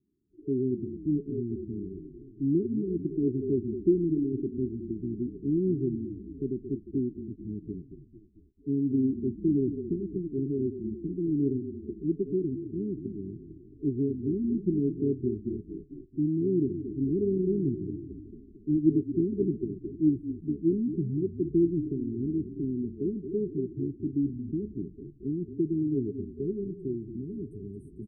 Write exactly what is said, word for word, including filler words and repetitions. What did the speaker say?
for the fear of the time. Many marketplaces, too many marketplaces are going to be angry for the pursuit of content. And the issue of content innovation, something we need to educate and parents about, is that they need to make their business promoted, promoted on Amazon. And we discovered that is the aim to help the business owner understand that their business has to be different after they live. If they want to monetize the